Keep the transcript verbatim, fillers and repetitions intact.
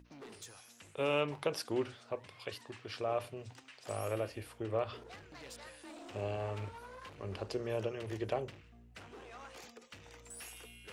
Ähm, ganz gut. Hab recht gut geschlafen. War relativ früh wach. Ähm, und hatte mir dann irgendwie Gedanken